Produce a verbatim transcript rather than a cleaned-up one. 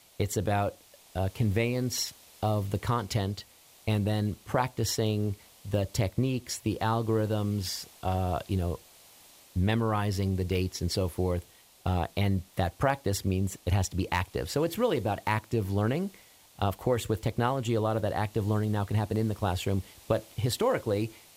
It's about uh, conveyance of the content and then practicing the techniques, the algorithms, uh, you know, memorizing the dates and so forth. Uh, and that practice means it has to be active. So it's really about active learning. Uh, of course, with technology, a lot of that active learning now can happen in the classroom. But historically,